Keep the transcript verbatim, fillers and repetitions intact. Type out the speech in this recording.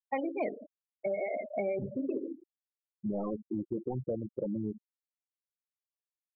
ali mesmo. É, é difícil. Não, você contando para mim.